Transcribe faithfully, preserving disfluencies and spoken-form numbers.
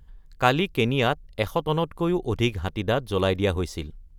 কালি কেনিয়াত এশ টনতকৈও অধিক হাতীদাঁত জ্বলাই দিয়া হৈছিল।